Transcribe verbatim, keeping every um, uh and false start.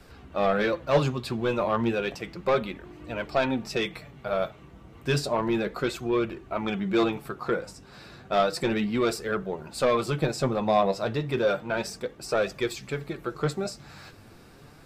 are eligible to win the army that I take to Bug Eater. And I'm planning to take uh, this army that Chris Wood, I'm going to be building for Chris. Uh, it's going to be U S Airborne. So I was looking at some of the models. I did get a nice size gift certificate for Christmas.